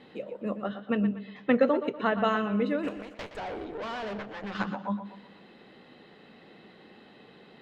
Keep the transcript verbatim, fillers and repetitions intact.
เดี๋ยวนึกออกเปล่าคะมันมันก็ต้องผิดพลาดบ้างมันไม่ใช่ว่าหนูไม่ใส่ใจหรือว่าอะไรแบบนั้นน่ะค่ะหมอ